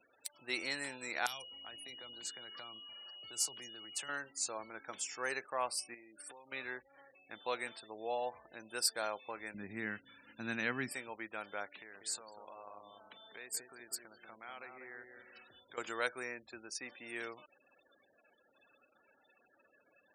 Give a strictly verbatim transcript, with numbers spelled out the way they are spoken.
the in and the out, I think I'm just going to come, this will be the return, so I'm going to come straight across the flow meter and plug into the wall, and this guy will plug into here, and then everything will be done back here. So uh, basically it's going to come out of here, go directly into the C P U.